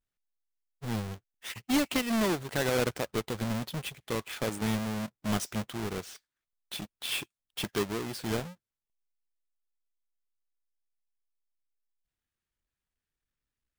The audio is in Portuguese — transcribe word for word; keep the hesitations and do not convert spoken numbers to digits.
Hum. E aquele novo que a galera tá. Eu tô vendo muito no TikTok fazendo umas pinturas. Te, te, te pegou isso já?